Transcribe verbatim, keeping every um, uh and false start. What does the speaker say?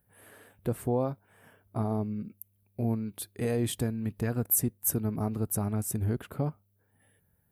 davor. Ähm, und er ist dann mit dieser Zeit zu einem anderen Zahnarzt in Höchst gekommen.